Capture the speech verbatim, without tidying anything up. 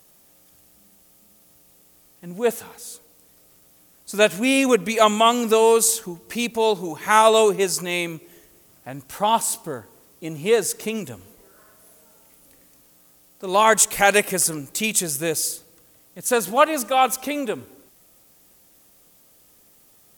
and with us, so that we would be among those who people who hallow his name and prosper in his kingdom. The large catechism teaches this. It says, what is God's kingdom?